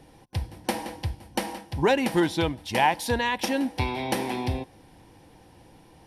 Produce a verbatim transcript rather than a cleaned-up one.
Ready for some Jackson action?